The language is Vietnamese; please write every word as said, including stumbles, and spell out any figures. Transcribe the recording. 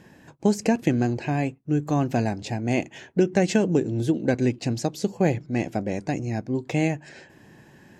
Podcast về mang thai, nuôi con và làm cha mẹ được tài trợ bởi ứng dụng đặt lịch chăm sóc sức khỏe mẹ và bé tại nhà Bluecare.